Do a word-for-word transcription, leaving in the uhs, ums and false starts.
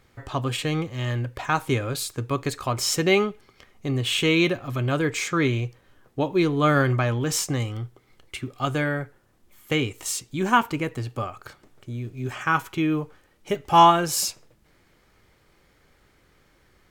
Publishing and Patheos. The book is called Sitting in the Shade of Another Tree, What We Learn by Listening to Other Faiths. You have to get this book. You, you have to hit pause,